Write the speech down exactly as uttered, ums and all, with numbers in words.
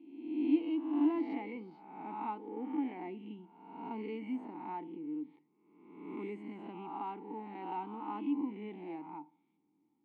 ये एक बड़ा चैलेंज अर्थात ओपन लड़ाई थी अंग्रेजी सरकार के विरुद्ध। पुलिस ने सभी पार्कों, मैदानों आदि को घेर लिया था।